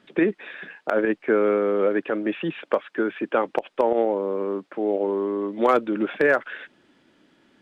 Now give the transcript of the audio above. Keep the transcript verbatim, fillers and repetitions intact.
avec euh, avec un de mes fils parce que c'était important euh, pour euh, moi de le faire.